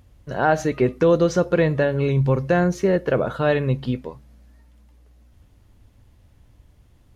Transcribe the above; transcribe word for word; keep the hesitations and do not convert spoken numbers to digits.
Hace que todos aprendan la importancia de trabajar en equipo.